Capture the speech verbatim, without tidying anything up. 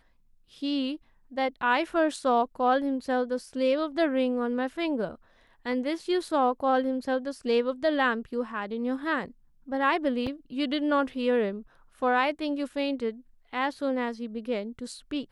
He that I first saw called himself the slave of the ring on my finger, and this you saw called himself the slave of the lamp you had in your hand. But I believe you did not hear him, for I think you fainted as soon as he began to speak.